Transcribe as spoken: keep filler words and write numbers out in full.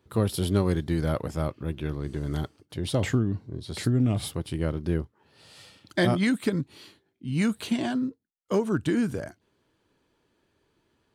Of course, there's no way to do that without regularly doing that to yourself. True. It's just, True enough. It's what you got to do. And uh, you can, you can overdo that.